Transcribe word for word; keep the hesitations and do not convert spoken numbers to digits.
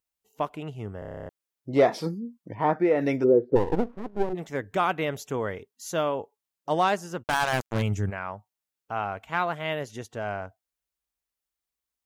fucking human. Yes. Happy ending to their story. Happy ending to their goddamn story. So, Eliza's a badass ranger now. Uh, Callahan is just a